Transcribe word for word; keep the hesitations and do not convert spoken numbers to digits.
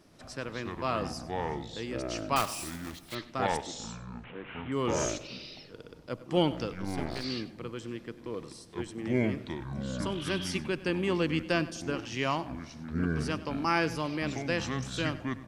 que servem de base a este espaço fantástico que hoje aponta o seu caminho para dois mil e catorze a dois mil e vinte. São duzentos e cinquenta mil habitantes da região, representam mais ou menos dez por cento